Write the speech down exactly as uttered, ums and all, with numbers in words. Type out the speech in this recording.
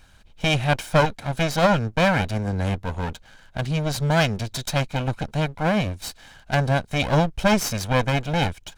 He had folk of his own buried in the neighbourhood, and he was minded to take a look at their graves, and at the old places where they'd lived.